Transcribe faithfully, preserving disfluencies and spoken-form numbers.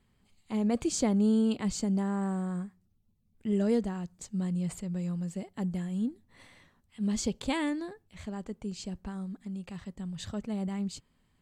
האמת היא שאני השנה לא יודעת מה אני אעשה ביום הזה עדיין. מה שכן, החלטתי שהפעם אני אקח את המושכות לידיים ש...